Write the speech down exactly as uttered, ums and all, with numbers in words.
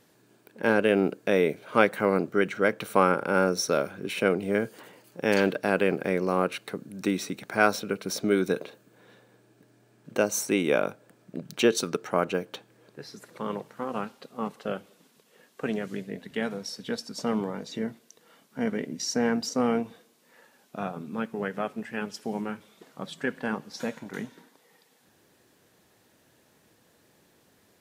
add in a high current bridge rectifier as uh, is shown here, and add in a large D C capacitor to smooth it. That's the uh, gist of the project. This is the final product after putting everything together. So just to summarize here, I have a Samsung um, microwave oven transformer. I've stripped out the secondary.